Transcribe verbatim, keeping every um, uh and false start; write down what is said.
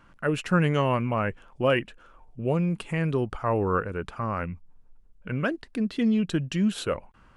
I was turning on my light one candle power at a time, and meant to continue to do so